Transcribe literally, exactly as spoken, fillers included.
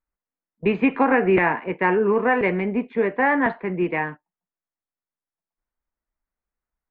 Bizikorrak dira eta lurralde menditsuetan hazten dira.